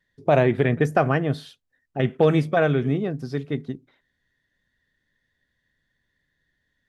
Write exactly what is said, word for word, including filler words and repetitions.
para diferentes tamaños. Hay ponis para los niños, entonces el que qui-